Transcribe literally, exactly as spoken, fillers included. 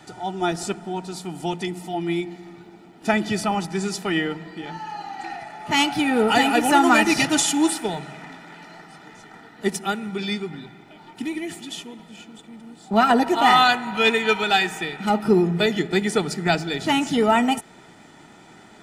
To all my supporters for voting for me, thank you so much. This is for you. Yeah. Thank you. Thank I, you I so much. I want to know where they get the shoes from. It's unbelievable. Can you, can you just show the shoes? Can you do this? Wow, look at that. Unbelievable, I say. How cool. Thank you. Thank you so much. Congratulations. Thank you. Our next